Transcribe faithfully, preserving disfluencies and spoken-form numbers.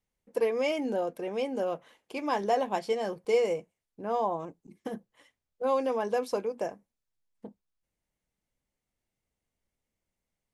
Tremendo, tremendo. Qué maldad las ballenas de ustedes. No, no, una maldad absoluta.